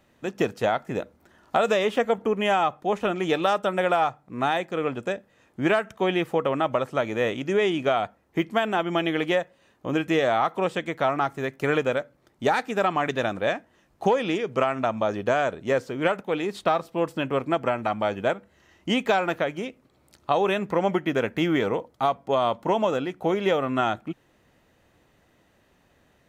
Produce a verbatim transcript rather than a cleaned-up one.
ಚರ್ಚೆ ಆಗ್ತಿದೆ. ಅಲ್ಲದೆ ಏಷ್ಯಾ ಕಪ್ ಟೂರ್ನಿಯ ಪೋಸ್ಟರ್ನಲ್ಲಿ ಎಲ್ಲ ತಂಡಗಳ ನಾಯಕರುಗಳ ಜೊತೆ ವಿರಾಟ್ ಕೊಹ್ಲಿ ಫೋಟೋವನ್ನು ಬಳಸಲಾಗಿದೆ. ಇದುವೇ ಈಗ ಹಿಟ್ಮ್ಯಾನ್ ಅಭಿಮಾನಿಗಳಿಗೆ ಒಂದು ರೀತಿ ಆಕ್ರೋಶಕ್ಕೆ ಕಾರಣ ಆಗ್ತಿದೆ. ಕೇಳಿದ್ದಾರೆ ಯಾಕೆ ಈ ಥರ ಮಾಡಿದ್ದಾರೆ ಅಂದರೆ, Kohli brand ambassador. S, Virat Kohli star sports ನೆಟ್ವರ್ಕ್ನ ಬ್ರಾಂಡ್ ಅಂಬಾಸಿಡರ್. ಈ ಕಾರಣಕ್ಕಾಗಿ ಅವರೇನು ಪ್ರೊಮೋ ಬಿಟ್ಟಿದ್ದಾರೆ ಟಿ ವಿಯವರು, ಆ ಪ್ರೋಮೋದಲ್ಲಿ ಕೊಹ್ಲಿ ಅವರನ್ನು